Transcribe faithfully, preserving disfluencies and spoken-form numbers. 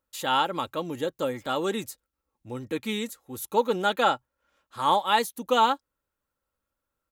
शार म्हाका म्हज्या तळटावरीच, म्हणटकीच हुस्को करनाका. हांव आयज तुका